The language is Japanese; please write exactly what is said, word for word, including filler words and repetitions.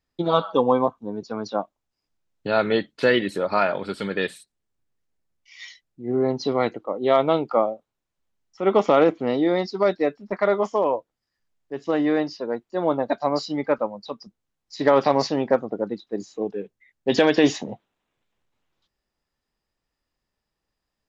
いいなって思いますね、めちゃめちゃ。いや、めっちゃいいですよ。はい、おすすめです。遊園地バイトか。いや、なんか、それこそあれですね、遊園地バイトやってたからこそ、別の遊園地とか行ってもなんか楽しみ方もちょっと違う楽しみ方とかできたりしそうで、めちゃめちゃいいっすね。